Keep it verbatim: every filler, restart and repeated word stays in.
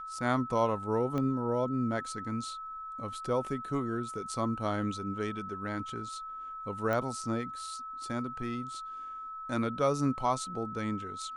Sam thought of roving, marauding Mexicans, of stealthy cougars that sometimes invaded the ranches, of rattlesnakes, centipedes, and a dozen possible dangers.